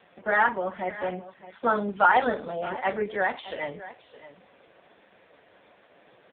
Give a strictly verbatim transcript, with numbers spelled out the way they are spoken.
gravel had been flung violently in every direction.